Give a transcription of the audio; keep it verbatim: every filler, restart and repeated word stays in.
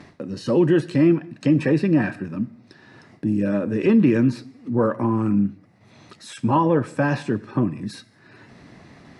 The soldiers came came chasing after them. The, uh, the Indians were on smaller, faster ponies.